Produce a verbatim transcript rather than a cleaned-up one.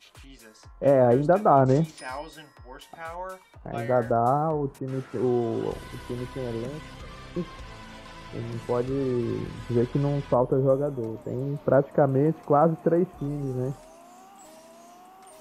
É, ainda dá, né? Ainda dá, o time, o, o time tem elenco. Não pode dizer que não falta jogador. Tem praticamente quase três times, né?